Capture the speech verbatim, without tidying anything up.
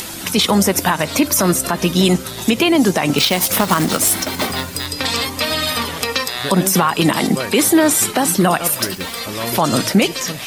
umsetzbare Tipps und Strategien, mit denen du dein Geschäft verwandelst. Und zwar in ein Business, das läuft. Von und mit